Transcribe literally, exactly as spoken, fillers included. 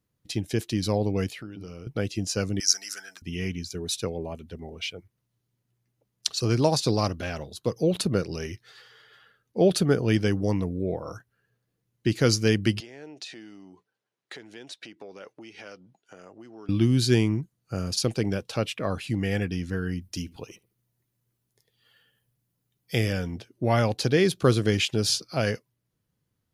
nineteen fifties all the way through the nineteen seventies and even into the eighties, there was still a lot of demolition. So they lost a lot of battles, but ultimately, ultimately they won the war because they began to convince people that we had, uh, we were losing uh, something that touched our humanity very deeply. And while today's preservationists, I